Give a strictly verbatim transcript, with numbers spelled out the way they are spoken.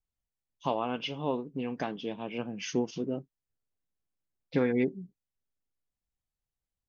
跑完了之后那种感觉还是很舒服的，就有一